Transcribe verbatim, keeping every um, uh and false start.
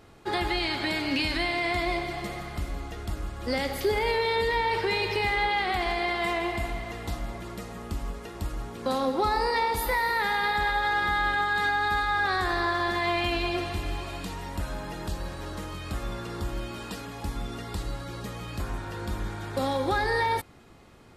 that we've been given. Let's live it like we care. For one last night. For one